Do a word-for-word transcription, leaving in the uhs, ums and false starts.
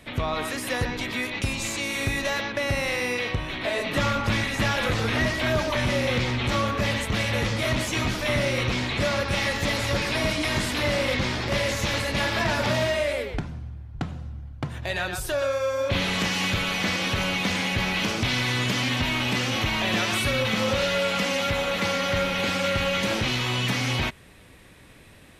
Follow the sun, give you issue that bay, and don't criticize or let your way. Don't let it split against your fate. Your dance is your clear, your slate. Issues in another way, and I'm so. And I'm so good.